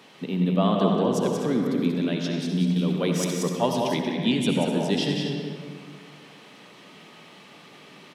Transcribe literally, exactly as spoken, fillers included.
In Nevada was approved to be the nation's nuclear waste repository, but years of opposition